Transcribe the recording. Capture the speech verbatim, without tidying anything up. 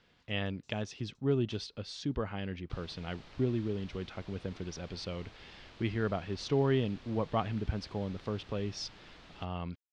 And guys, he's really just a super high energy person. I really, really enjoyed talking with him for this episode. We hear about his story and what brought him to Pensacola in the first place. Um,